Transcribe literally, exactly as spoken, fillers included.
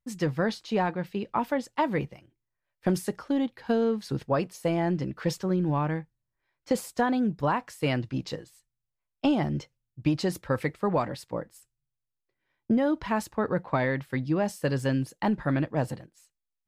This diverse geography offers everything, from secluded coves with white sand and crystalline water to stunning black sand beaches, and beaches perfect for water sports. No passport required for U S citizens and permanent residents.